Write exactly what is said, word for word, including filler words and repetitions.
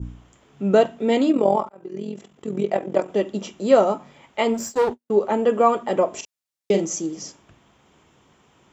But many more are believed to be abducted each year and sold to underground adoption agencies.